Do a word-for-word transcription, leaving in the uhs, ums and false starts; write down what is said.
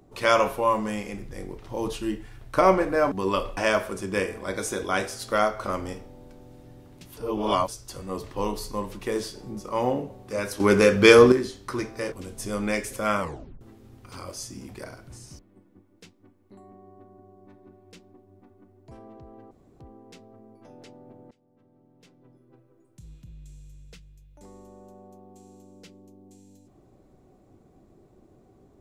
cattle farming, anything with poultry, comment down below. I have for today. Like I said, like, subscribe, comment. Turn those post notifications on. That's where that bell is. Click that. But until next time, I'll see you guys.